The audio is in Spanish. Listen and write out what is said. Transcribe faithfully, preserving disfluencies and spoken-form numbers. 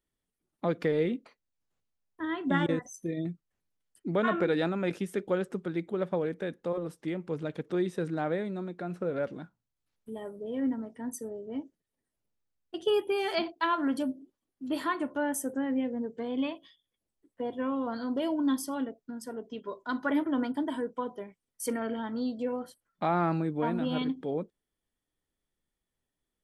Ok. Hay Y varias. este, bueno, pero ya no me dijiste cuál es tu película favorita de todos los tiempos, la que tú dices, la veo y no me canso de verla. La veo y no me canso de ver. Es que te eh, hablo, yo de año paso todavía viendo pele, pero no veo una sola, un solo tipo. Ah, por ejemplo, me encanta Harry Potter, Señor de los Anillos, Ah, muy buena, Harry también. Potter.